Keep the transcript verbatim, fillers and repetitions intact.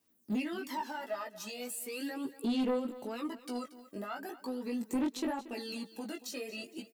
विरोधः राज्ये सेलम, ईरोड, कोयंबत्तूर, नागरकोविल, तिरुचिरापल्ली, पुदुचेरी